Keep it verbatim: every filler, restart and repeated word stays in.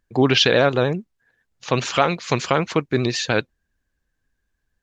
mongolische Airline. Von Frank, von Frankfurt bin ich halt